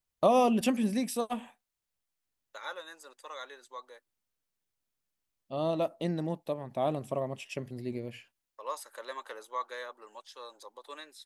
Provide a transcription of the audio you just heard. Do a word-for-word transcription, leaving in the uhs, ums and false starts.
اه الشامبيونز ليج صح. تعالى ننزل نتفرج عليه الاسبوع الجاي. اه لا ان موت طبعا، تعال نتفرج على ماتش الشامبيونز ليج يا باشا. خلاص، اكلمك الاسبوع الجاي قبل الماتش نظبطه وننزل.